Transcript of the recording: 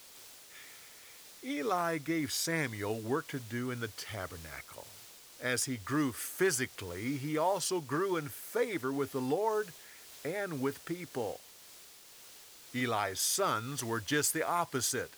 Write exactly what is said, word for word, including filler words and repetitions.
Eli gave Samuel work to do in the tabernacle. As he grew physically, he also grew in favor with the Lord and with people. Eli's sons were just the opposite.